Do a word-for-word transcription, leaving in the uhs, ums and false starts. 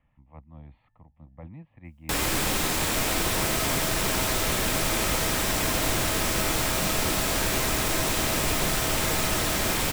в одной из крупных больниц Риги.